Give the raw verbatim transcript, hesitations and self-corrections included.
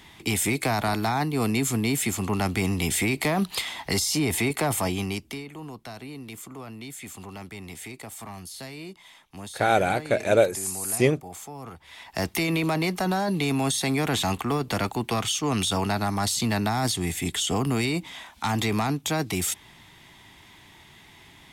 Eveka Ralany eo anivon'ny fivondronam-ben'ny Eveka sy Eveka vahiny telo no tariny filohan'ny fivondronam-ben'ny Eveka Frantsay. Caraca, era cinco. Teny manentana ny Monseigneur Jean-Claude Rakoto Arsoa amin'izao nanamasinana azy ho Eveka zao no hoe Andriamanitra de